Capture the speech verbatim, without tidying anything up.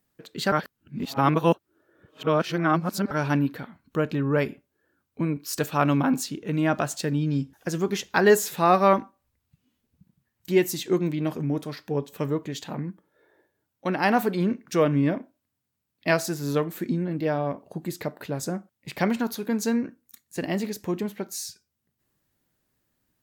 Ich habe nicht Amro, Hanika, Bradley Ray und Stefano Manzi, Enea Bastianini. Also wirklich alles Fahrer, die jetzt sich irgendwie noch im Motorsport verwirklicht haben. Und einer von ihnen, Joan Mir, erste Saison für ihn in der Rookies Cup Klasse. Ich kann mich noch zurück entsinnen, sein einziges Podiumsplatz